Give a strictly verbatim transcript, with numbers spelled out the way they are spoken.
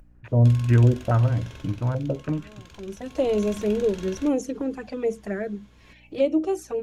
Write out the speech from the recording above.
onde eu estava antes. Então, é basicamente. Com certeza, sem dúvidas. Mano, sem contar que é mestrado e educação.